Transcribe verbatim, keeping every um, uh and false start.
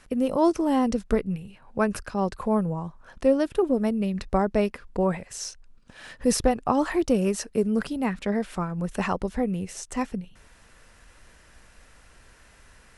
In the old land of Brittany, once called Cornwall, there lived a woman named Barbaik Borges, who spent all her days in looking after her farm with the help of her niece Stephanie.